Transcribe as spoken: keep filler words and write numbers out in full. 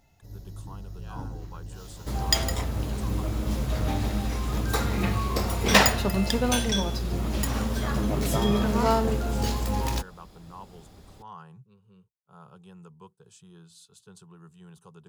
The Decline of the Novel by Joseph. 저분 퇴근하신 것 같은데. 감사합니다. About the novel's decline. Mm-hmm. Uh, again, the book that she is ostensibly reviewing is called The